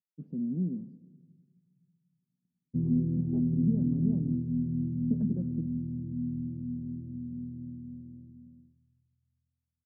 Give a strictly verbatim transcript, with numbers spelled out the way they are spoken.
tus enemigos. Porque quizás el día de mañana sean los que